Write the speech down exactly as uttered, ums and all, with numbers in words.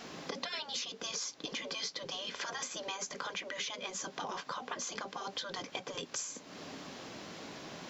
The two initiatives introduced today further cements the contribution and support of Corporate Singapore to the athletes.